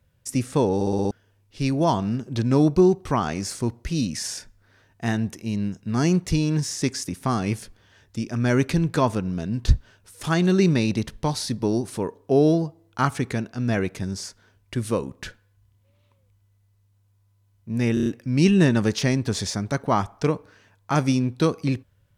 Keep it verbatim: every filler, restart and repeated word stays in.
sixty-four, he won the Nobel Prize for Peace, and in nineteen sixty-five, the American government finally made it possible for all African Americans to vote. Nel millenovecentosessantaquattro ha vinto il